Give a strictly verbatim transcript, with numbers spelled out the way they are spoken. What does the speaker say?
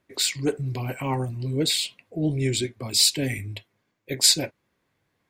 Written by Aaron Lewis, all music by Staind, except